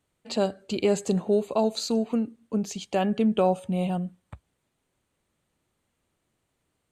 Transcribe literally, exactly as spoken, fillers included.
Die erst den Hof aufsuchen und sich dann dem Dorf nähern.